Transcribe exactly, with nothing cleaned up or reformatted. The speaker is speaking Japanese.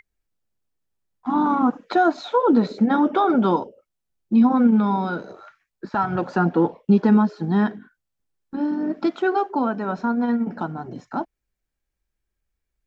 ああ、じゃあそうですね。ほとんど日本のさんろくさんと似てますね。えーで、中学校はではさんねんかんなんですか？